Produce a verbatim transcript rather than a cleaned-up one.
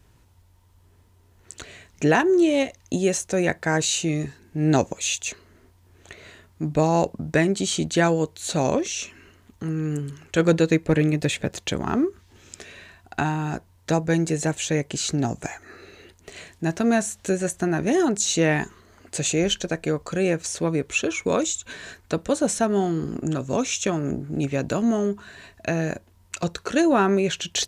Dla mnie jest to jakaś nowość, bo będzie się działo coś, czego do tej pory nie doświadczyłam. To będzie zawsze jakieś nowe. Natomiast zastanawiając się, co się jeszcze takiego kryje w słowie przyszłość, to poza samą nowością, niewiadomą, e, odkryłam jeszcze